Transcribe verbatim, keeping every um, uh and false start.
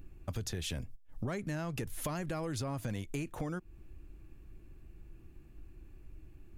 A petition. Right now, get five dollars off any eight-corner